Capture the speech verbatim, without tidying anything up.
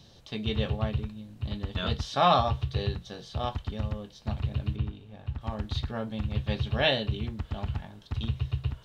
to get it white again. And if yep. it's soft, it's a soft yellow, it's not going to be uh, hard scrubbing. If it's red, you don't have teeth.